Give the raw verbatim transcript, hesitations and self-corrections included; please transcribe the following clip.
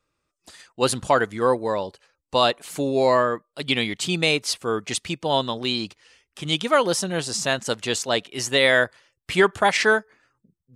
wasn't part of your world, but for, you know, your teammates, for just people in the league, can you give our listeners a sense of just like, is there peer pressure